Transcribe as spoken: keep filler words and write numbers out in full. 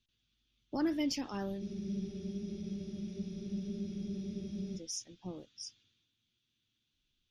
Bonaventure Island and poets.